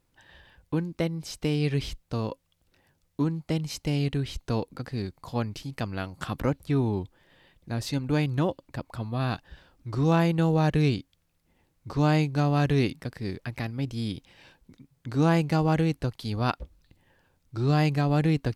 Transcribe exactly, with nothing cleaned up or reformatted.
運転している人運転している人ก็คือคนที่กำลังขับรถอยู่เราเชื่อมด้วยโนะกับคำว่า具合の悪い具合が悪いก็คืออาการไม่ดี具合が悪い時は具合が悪い時